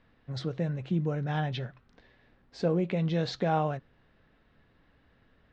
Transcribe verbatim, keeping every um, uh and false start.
within the keyboard manager. So we can just go and